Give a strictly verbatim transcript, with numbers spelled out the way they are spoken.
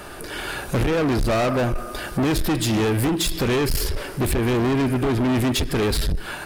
realizada neste dia vinte e três de fevereiro de dois mil e vinte e três,